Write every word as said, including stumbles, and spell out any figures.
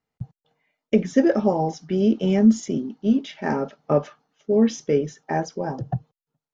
Exhibit halls B and C each have of floor space as well.